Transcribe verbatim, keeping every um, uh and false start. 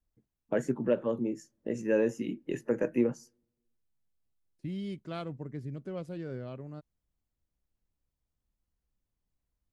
A ver si cumpla todas mis necesidades y, y expectativas. Sí, claro, porque si no te vas a llevar una